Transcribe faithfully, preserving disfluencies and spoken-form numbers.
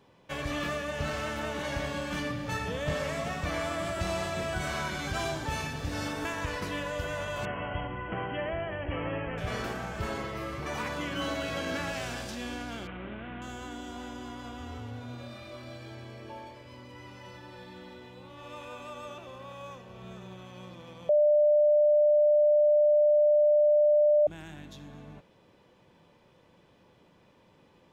Imagine.